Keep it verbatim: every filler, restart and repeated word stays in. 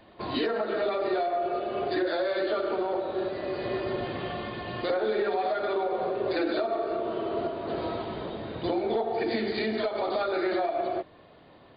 ये मशवरा दिया कि ऐसा सुनो, पहले ये वादा करो कि जब तुमको किसी चीज का पता लगेगा